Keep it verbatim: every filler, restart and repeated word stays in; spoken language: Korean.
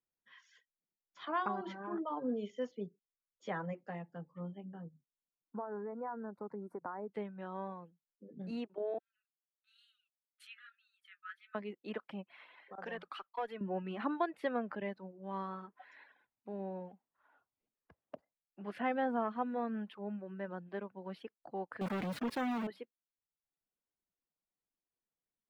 자랑하고 아. 싶은 마음은 있을 수 있지 않을까 약간 그런 생각이 맞아요. 왜냐하면 저도 이제 나이 들면 음음. 이 몸이 지금이 이제 마지막이 이렇게 그래도 맞아. 가꿔진 몸이 한 번쯤은 그래도 와 뭐 뭐 살면서 한 번 좋은 몸매 만들어 보고 싶고 그거를 소장하고 싶